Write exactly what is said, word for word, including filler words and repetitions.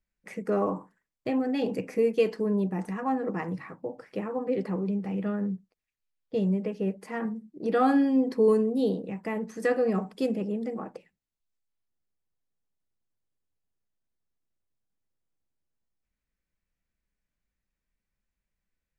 그거 때문에 이제 그게 돈이 맞아 학원으로 많이 가고 그게 학원비를 다 올린다 이런 게 있는데 그게 참 이런 돈이 약간 부작용이 없긴 되게 힘든 것 같아요.